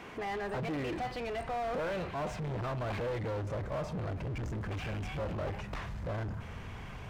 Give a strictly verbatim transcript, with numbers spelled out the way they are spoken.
Man, are they going to be touching a nipple? Darren asked me how my day goes, like ask me like interesting questions, but like, Darren,